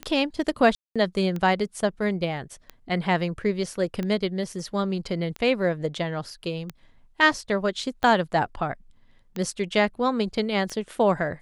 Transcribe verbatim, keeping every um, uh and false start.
came to the question of the invited supper and dance, and having previously committed Missus Wilmington in favor of the general scheme, asked her what she thought of that part. Mister Jack Wilmington answered for her.